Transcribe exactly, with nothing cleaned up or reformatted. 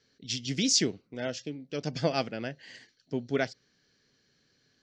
de, de vício, né? Acho que é outra palavra, né? Por, por aqui.